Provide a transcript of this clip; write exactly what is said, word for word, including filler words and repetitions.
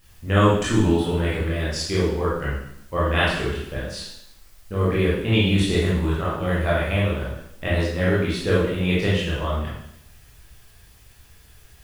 No tools will make a man a skilled workman or a master of defense, nor be of any use to him who has not learned how to handle them and has never bestowed any attention upon them.